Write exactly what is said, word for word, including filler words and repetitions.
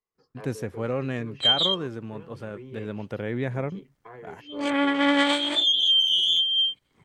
Te- ¿Se fueron en carro desde, Mon- o sea, desde Monterrey viajaron? Ah,